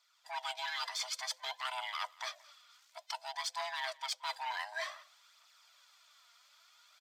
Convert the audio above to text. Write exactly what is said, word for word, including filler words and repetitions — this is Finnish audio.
Kuitenkin yhdessä sitä spekuloimme, että, että kyllä tästä on yhdessä spekuloimme.